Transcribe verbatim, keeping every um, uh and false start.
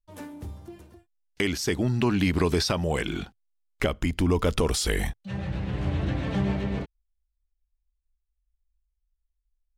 El segundo libro de Samuel, capítulo catorce.